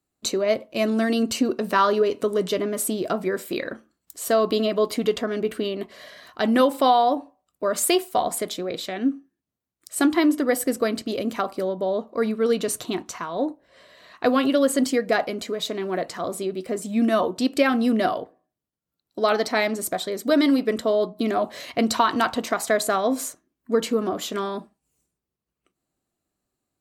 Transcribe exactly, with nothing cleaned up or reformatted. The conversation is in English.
to it and learning to evaluate the legitimacy of your fear. So being able to determine between a no-fall or a safe fall situation. Sometimes the risk is going to be incalculable, or you really just can't tell. I want you to listen to your gut intuition and what it tells you, because you know, deep down, you know. A lot of the times, especially as women, we've been told, you know, and taught not to trust ourselves. We're too emotional.